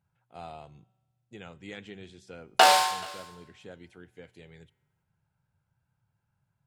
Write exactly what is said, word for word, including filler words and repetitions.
Um, you know, the engine is just a five point seven liter Chevy three fifty. I mean, it's